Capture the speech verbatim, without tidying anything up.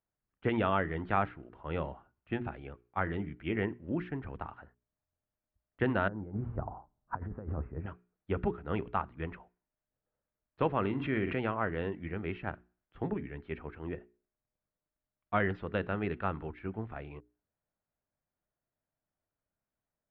真阳二人家属朋友均反映，二人与别人无深仇大恨。真男年纪小，还是在校学生，也不可能有大的冤仇。走访邻居，真阳二人与人为善，从不与人结仇生怨。二人所在单位的干部职工反映，